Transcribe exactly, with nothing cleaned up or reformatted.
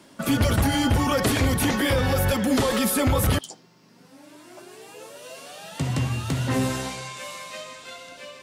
Пидор, ты и Буратино, тебе ласты бумаги, все мозги.